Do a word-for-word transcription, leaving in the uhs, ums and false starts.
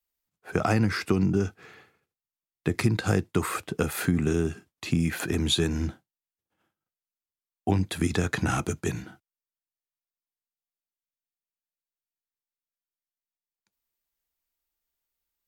für eine Stunde der Kindheit Duft erfühle tief im Sinn und wieder Knabe bin.